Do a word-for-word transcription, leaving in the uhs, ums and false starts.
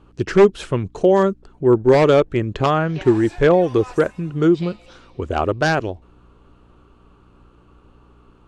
The troops from Corinth were brought up in time to repel the threatened movement without a battle.